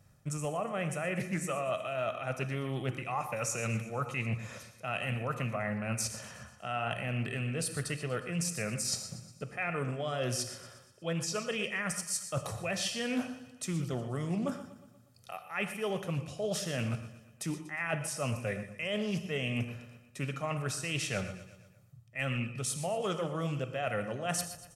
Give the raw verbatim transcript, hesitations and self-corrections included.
A lot of my anxieties uh, uh, have to do with the office and working uh, in work environments. Uh, and in this particular instance, the pattern was when somebody asks a question to the room, I feel a compulsion to add something, anything to the conversation. And the smaller the room, the better. The less